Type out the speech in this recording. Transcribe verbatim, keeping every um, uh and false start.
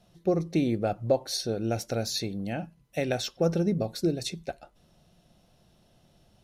Sportiva Boxe La Strassigna è la squadra di boxe della città.